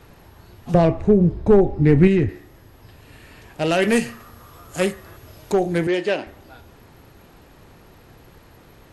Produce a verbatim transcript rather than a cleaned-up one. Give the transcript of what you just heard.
ដល់ភូមិគោកនាវាឥឡូវនេះអីគោកនាវាចឹង